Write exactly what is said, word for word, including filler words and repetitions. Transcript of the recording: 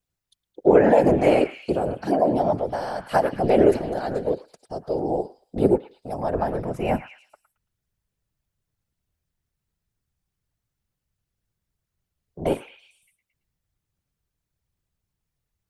원래 근데 이런 한국 영화보다 다른 멜로 장르 아니고서도 미국 영화를 많이 보세요? 네.